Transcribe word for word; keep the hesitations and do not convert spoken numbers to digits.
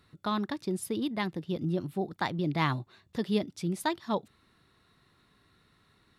con các chiến sĩ đang thực hiện nhiệm vụ tại biển đảo, thực hiện chính sách hậu